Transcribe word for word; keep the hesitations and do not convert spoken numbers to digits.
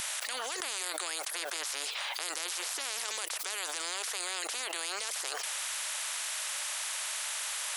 No wonder you're going to be busy. And as you say, how much better than loafing around here doing nothing.